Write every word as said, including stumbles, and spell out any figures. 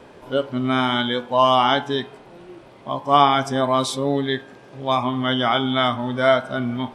وفقنا لطاعتك وطاعة رسولك، اللهم اجعلنا هداة مهتدين.